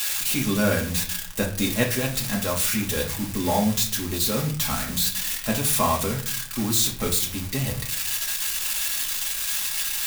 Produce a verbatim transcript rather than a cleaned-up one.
he learned that the Edred and Elfrida who belonged to his own times had a father who was supposed to be dead.